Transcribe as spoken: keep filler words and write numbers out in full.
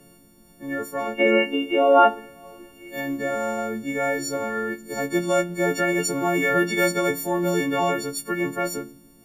If I could eat you up, and uh, you guys are, uh, good luck uh, trying to get some money. I heard you guys got like four million dollars, that's pretty impressive.